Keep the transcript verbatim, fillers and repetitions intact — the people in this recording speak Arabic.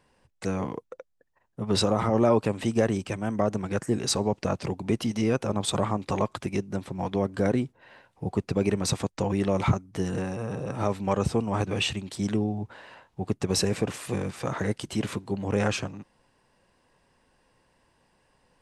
ت- بصراحة لا، وكان في جري كمان بعد ما جات لي الإصابة بتاعت ركبتي ديت. أنا بصراحة انطلقت جدا في موضوع الجري، وكنت بجري مسافات طويلة لحد آه، هاف ماراثون واحد وعشرين كيلو. وكنت بسافر في في حاجات كتير في الجمهورية عشان